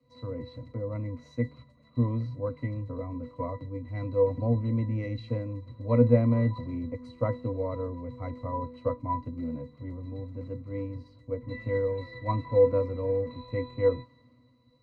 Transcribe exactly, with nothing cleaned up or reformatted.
restoration. We're running six crews working around the clock. We handle mold remediation, water damage. We extract the water with high-powered truck-mounted unit. We remove the debris, wet materials. One call does it all. We take care of